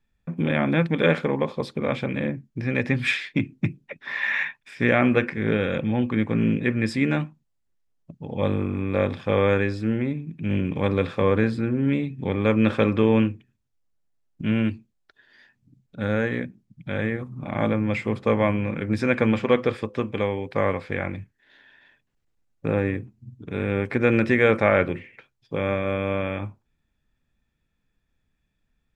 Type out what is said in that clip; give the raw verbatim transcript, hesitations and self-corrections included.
يعني هات من الآخر ولخص كده عشان إيه الدنيا تمشي. في عندك آه، ممكن يكون ابن سينا، ولا الخوارزمي مم، ولا الخوارزمي ولا ابن خلدون. مم. أيوة. أيوة عالم مشهور طبعا، ابن سينا كان مشهور أكتر في الطب لو تعرف يعني. طيب آه، كده النتيجة تعادل. ف